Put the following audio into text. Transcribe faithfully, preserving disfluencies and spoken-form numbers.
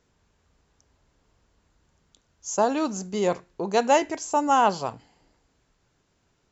салют сбер угадай персонажа